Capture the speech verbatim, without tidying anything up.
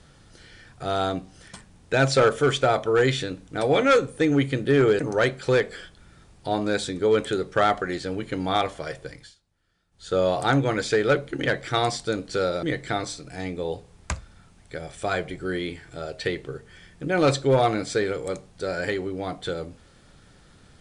Um, that's our first operation. Now, one other thing we can do is right-click on this and go into the properties, and we can modify things. So I'm going to say, let give me a constant, uh, give me a constant angle, like a five degree uh, taper, and then let's go on and say that what, uh, hey, we want uh,